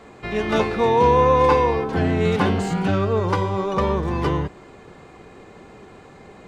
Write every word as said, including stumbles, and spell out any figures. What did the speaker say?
In the cold rain and snow.